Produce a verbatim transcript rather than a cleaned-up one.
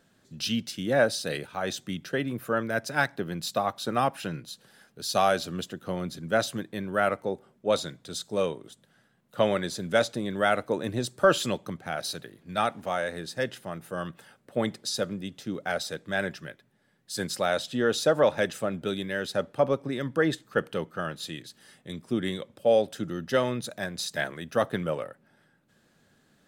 G T S, a high-speed trading firm that's active in stocks and options. The size of Mister Cohen's investment in Radical wasn't disclosed. Cohen is investing in Radical in his personal capacity, not via his hedge fund firm, Point seventy-two Asset Management. Since last year, several hedge fund billionaires have publicly embraced cryptocurrencies, including Paul Tudor Jones and Stanley Druckenmiller.